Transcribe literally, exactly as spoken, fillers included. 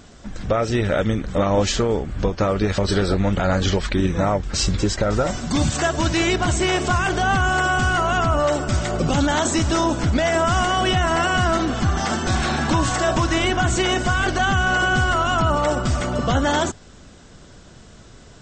بعضی همین رهاش رو با تبریک وزیر زمان ارنجروفکی نو سینتز کرده. گفته بودی بسی فردا با نزدی تو میایم، گفته بودی بسی فردا با نزدی